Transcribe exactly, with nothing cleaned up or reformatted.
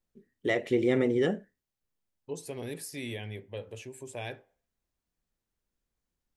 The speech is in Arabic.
الاكل اليمني ده؟ بص انا نفسي يعني ب- بشوفه ساعات.